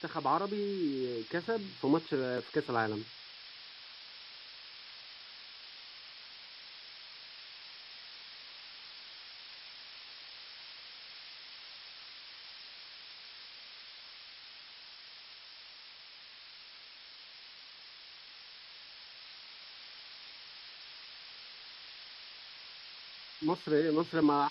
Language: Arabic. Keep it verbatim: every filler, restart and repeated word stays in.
منتخب عربي كسب في ماتش في كاس العالم. مصر ايه؟ مصر مع